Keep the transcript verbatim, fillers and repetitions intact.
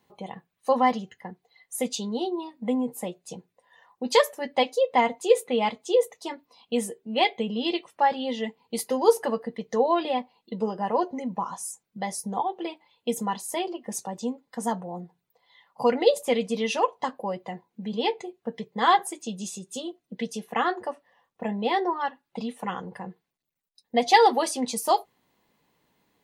Опера «Фаворитка». Сочинение Доницетти. Участвуют такие-то артисты и артистки из Гетте Лирик в Париже, из Тулузского Капитолия и благородный бас Бес Нобли из Марселя господин Казабон. Хормейстер и дирижер такой-то. Билеты по пятнадцати, десяти и пяти франков, променуар три франка. Начало восемь часов.